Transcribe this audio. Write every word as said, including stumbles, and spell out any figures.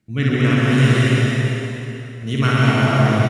ไม่รู้นะนี่มา